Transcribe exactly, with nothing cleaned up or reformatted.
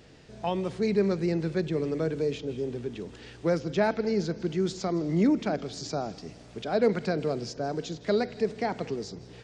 on the freedom of the individual and the motivation of the individual. Whereas the Japanese have produced some new type of society, which I don't pretend to understand, which is collective capitalism.